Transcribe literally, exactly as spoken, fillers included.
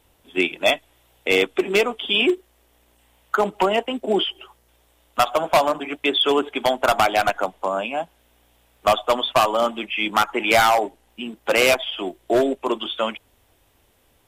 dizer, né? É, primeiro que campanha tem custo. Nós estamos falando de pessoas que vão trabalhar na campanha, nós estamos falando de material impresso ou produção de